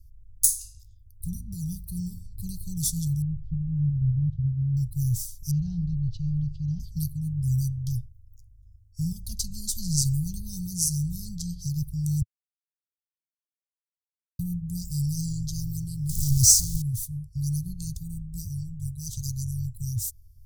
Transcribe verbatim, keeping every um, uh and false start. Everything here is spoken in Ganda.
Ku ludda olwa kkono kuliko olusozi olubikkiddwa omuddo ogwa kiragala omukwafu era nga bwe kyeyolekera ne ku ludda olwa ddyo. Mu makkati g'ensozi zino waliwo amazzi amangi agakuŋŋaaniddwa amayinja amanene amasiiwuufu nga nago geetooloddwa omuddo ogwa kiragala omukwafu.